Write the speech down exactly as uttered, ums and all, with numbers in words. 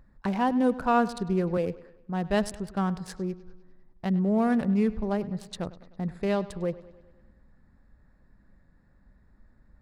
I had no cause to be awake, my best was gone to sleep, and morn a new politeness took, and failed to wake